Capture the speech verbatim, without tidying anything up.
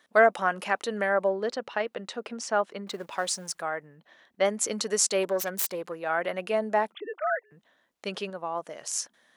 Whereupon Captain Marable lit a pipe and took himself into the parson's garden, thence into the stables and stable-yard, and again back to the garden, thinking of all this.